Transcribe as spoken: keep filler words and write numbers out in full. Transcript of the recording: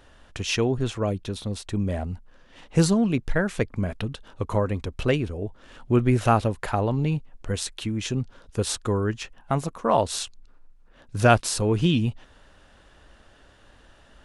to show his righteousness to men. His only perfect method, according to Plato, will be that of calumny, persecution, the scourge, and the cross. That so he,